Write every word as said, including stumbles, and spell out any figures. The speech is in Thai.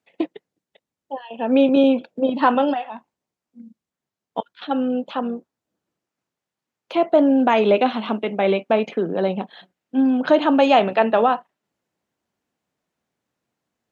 ใช่ค่ะ มี มี มีทำบ้างไหมคะ? อืม อ๋อ ทำ ทำ แค่เป็นใบเล็กอะค่ะ ทำเป็นใบเล็ก ใบถือ อะไรเงี้ย อืม เคยทำใบใหญ่เหมือนกัน แต่ว่า